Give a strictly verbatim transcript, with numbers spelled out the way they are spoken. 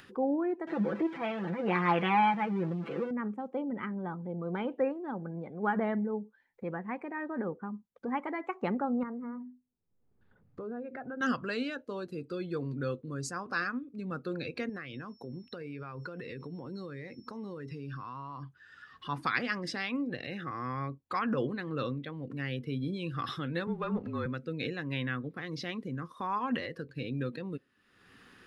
Cuối tới cái bữa tiếp theo là nó dài ra, thay vì mình, kiểu, năm sáu tiếng mình ăn lần thì mười mấy tiếng rồi mình nhịn qua đêm luôn, thì bà thấy cái đó có được không? Tôi thấy cái đó chắc giảm cân nhanh ha. Tôi thấy cái cách đó nó hợp lý á, tôi thì tôi dùng được mười sáu tám, nhưng mà tôi nghĩ cái này nó cũng tùy vào cơ địa của mỗi người ấy. Có người thì họ họ phải ăn sáng để họ có đủ năng lượng trong một ngày, thì dĩ nhiên họ nếu với một người mà tôi nghĩ là ngày nào cũng phải ăn sáng thì nó khó để thực hiện được cái mười